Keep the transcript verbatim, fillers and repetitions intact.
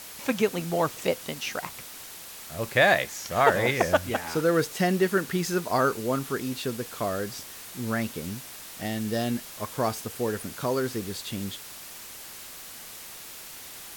significantly more fit than Shrek. Okay, sorry. Yeah. So there was ten different pieces of art, one for each of the cards, ranking, and then across the four different colors, they just changed